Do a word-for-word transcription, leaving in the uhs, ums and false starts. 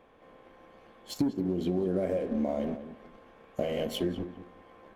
Stupid was the word I had in mind, I answered.